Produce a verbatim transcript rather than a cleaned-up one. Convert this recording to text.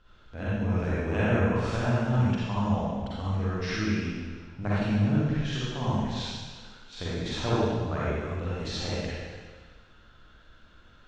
Then were they ware of a fair knight armed under a tree, making no piece of promise, save his helm lay under his head.